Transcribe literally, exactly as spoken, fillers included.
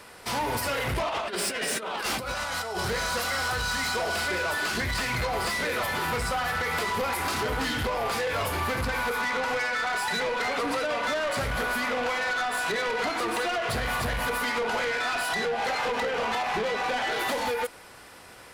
Who say fuck the system? But I know bitch, I'm L G gon' spit em, P G gon' spit em, Messiah make the play, and we gon' hit em. But take the beat away and I still got the rhythm. Take the beat away and I still got the rhythm. Take, take the beat away and I still got the rhythm. I built that from the